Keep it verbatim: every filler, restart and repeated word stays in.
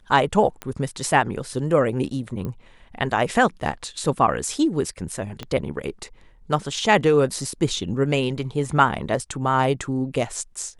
I talked with Mister Samuelson during the evening, and I felt that, so far as he was concerned at any rate, not a shadow of suspicion remained in his mind as to my two guests.